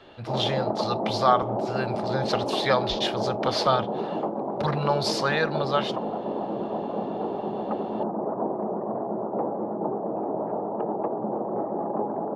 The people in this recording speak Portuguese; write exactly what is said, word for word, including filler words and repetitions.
inteligentes, apesar de a inteligência artificial nos fazer passar por não ser, mas acho